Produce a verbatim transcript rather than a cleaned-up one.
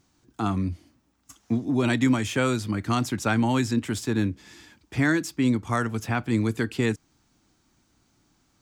Um, when I do my shows, my concerts, I'm always interested in parents being a part of what's happening with their kids.